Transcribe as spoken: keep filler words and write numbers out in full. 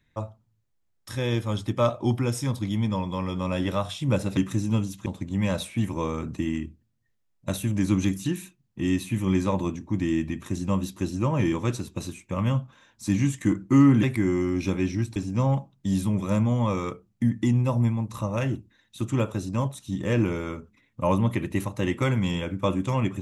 pas très, enfin, j'étais pas haut placé entre guillemets dans, dans, le- dans la hiérarchie, bah, ça fait président, vice-président entre guillemets à suivre euh, des, à suivre des objectifs et suivre les ordres du coup des, des présidents, vice-présidents. Et en fait, ça se passait super bien. C'est juste que eux, les que j'avais juste président, ils ont vraiment euh, eu énormément de travail, surtout la présidente qui, elle, euh, heureusement qu'elle était forte à l'école, mais la plupart du temps, les